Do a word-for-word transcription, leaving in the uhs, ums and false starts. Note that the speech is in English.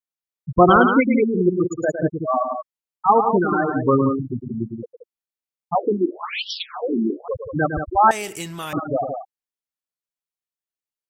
But I'm thinking from the perspective of how can I learn to do this? How can you, how can you apply it in my job?